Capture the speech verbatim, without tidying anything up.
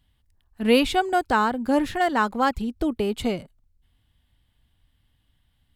રેશમનો તાર ઘર્ષણ લાગવાથી તૂટે છે.